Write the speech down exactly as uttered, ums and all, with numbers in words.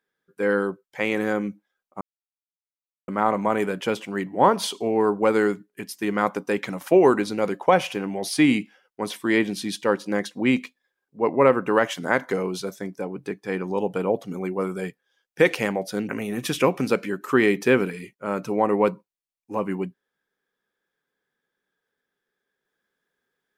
they're paying him um, the amount of money that Justin Reid wants, or whether it's the amount that they can afford is another question. And we'll see once free agency starts next week, what whatever direction that goes. I think that would dictate a little bit ultimately whether they pick Hamilton. I mean, it just opens up your creativity uh, to wonder what Lovie would